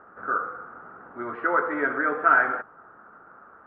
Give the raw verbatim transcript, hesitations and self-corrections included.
occur. We will show it to you in real time.